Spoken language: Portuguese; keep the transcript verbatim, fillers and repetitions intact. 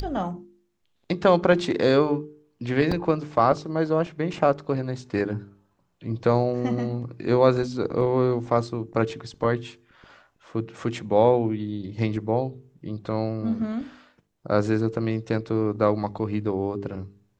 Eu não. Então, pra ti, eu de vez em quando faço, mas eu acho bem chato correr na esteira. Então, eu às vezes eu, eu faço, pratico esporte, fut- futebol e handball. Então, Uhum. às vezes eu também tento dar uma corrida ou outra.